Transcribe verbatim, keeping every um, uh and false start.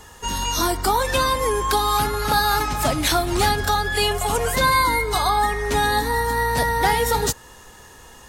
Hỏi có nhân con mang phần hồng nhan con tim vốn vỡ ngọn ngào. Thật đấy phong